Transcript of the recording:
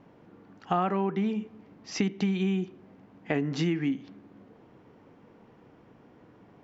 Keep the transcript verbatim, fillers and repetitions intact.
R O D, C T E, and G V.